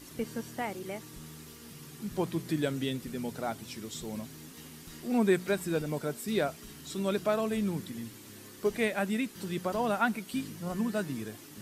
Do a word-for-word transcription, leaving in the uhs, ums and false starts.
Spesso sterile? Un po' tutti gli ambienti democratici lo sono. Uno dei prezzi della democrazia sono le parole inutili, poiché ha diritto di parola anche chi non ha nulla da dire.